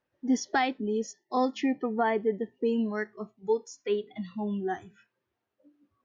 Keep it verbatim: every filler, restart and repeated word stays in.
Despite this, all three provided the framework of both state and home life.